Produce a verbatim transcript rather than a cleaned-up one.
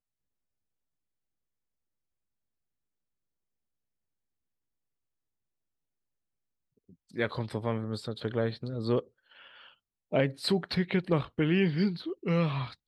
Ja, kommt drauf an, wir müssen halt vergleichen. Also ein Zugticket nach Berlin hin, ach,